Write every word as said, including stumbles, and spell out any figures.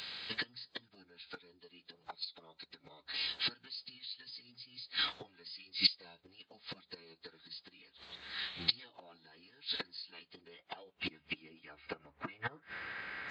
inwoners verhinder het om afsprake te maak vir bestuurslisensies om lisensies te hernie of voertuie te registreer. D A leiers insluitende L P W Jafta Makwena,